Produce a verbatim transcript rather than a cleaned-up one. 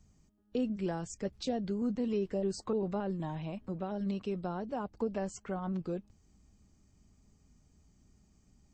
एक गिलास कच्चा दूध लेकर उसको उबालना है। उबालने के बाद आपको दस ग्राम गुड़,